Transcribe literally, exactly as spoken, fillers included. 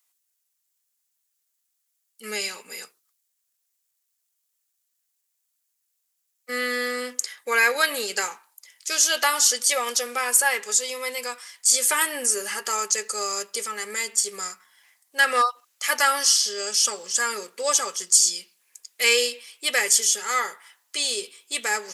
没有没有。嗯，我来问你的，就是当时鸡王争霸赛不是因为那个鸡贩子他到这个地方来卖鸡吗？那么他当时手上有多少只鸡？A 一百七十二，B 一百五